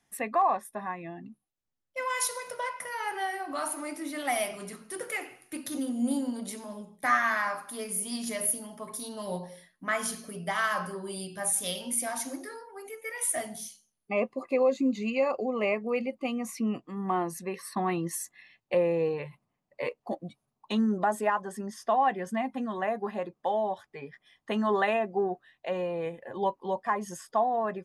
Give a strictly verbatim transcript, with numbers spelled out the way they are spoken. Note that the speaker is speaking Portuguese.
Você gosta, Rayane? Eu acho muito bacana. Eu gosto muito de Lego, de tudo que é pequenininho de montar, que exige assim um pouquinho mais de cuidado e paciência. Eu acho muito, muito interessante. É porque hoje em dia o Lego ele tem assim umas versões é, é, com- em- baseadas em histórias, né? Tem o Lego Harry Potter, tem o Lego é, lo- locais históricos.